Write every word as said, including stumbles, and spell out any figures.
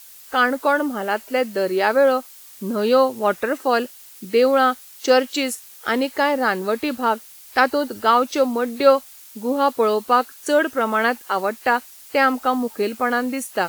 काणकोण म्हालांतले दर्यावेळो, न्हंयो, वॉटरफॉल, देवळां, चर्चीज आनी कांय रानवटी भाग तातूंत गांवच्यो मड्ड्यो गुहा पळोवपाक चड प्रमाणांत आवडटा तें आमकां मुखेलपणान दिसता.